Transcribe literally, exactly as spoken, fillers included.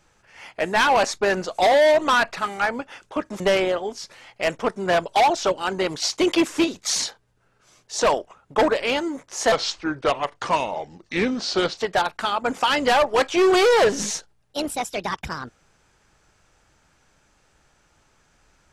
And now I spends all my time putting nails and putting them also on them stinky feets. So, go to Ancestor dot com, Ancestor dot com, and find out what you is. Ancestor dot com.